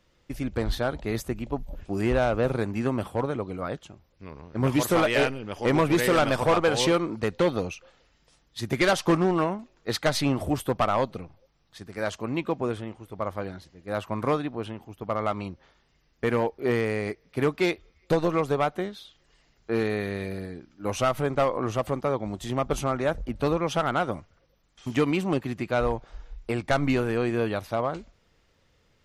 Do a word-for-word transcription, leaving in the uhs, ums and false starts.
difícil pensar que este equipo pudiera haber rendido mejor de lo que lo ha hecho. No, no, hemos visto Fabián, la, eh, hemos visto la mejor, mejor versión de todos. Si te quedas con uno, es casi injusto para otro. Si te quedas con Nico, puede ser injusto para Fabián. Si te quedas con Rodri, puede ser injusto para Lamine. Pero eh, creo que todos los debates eh, los ha afrontado, los ha afrontado con muchísima personalidad y todos los ha ganado. Yo mismo he criticado el cambio de hoy de Oyarzábal